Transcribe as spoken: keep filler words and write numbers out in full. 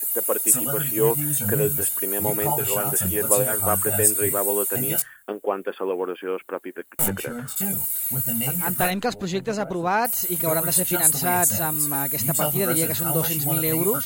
de participació que des del primer moment el govern de les Illes Balears va pretendre i va voler tenir en quant a l'elaboració del propi decret. Entenem que els projectes aprovats i que hauran de ser finançats amb aquesta partida, diria que són dos-cents mil euros,